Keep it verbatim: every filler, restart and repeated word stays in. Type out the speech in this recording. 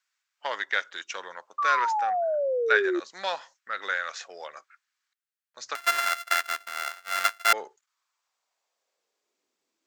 Havi kettő csalónapot terveztem, legyen az ma, meg legyen az holnap. Azt akkor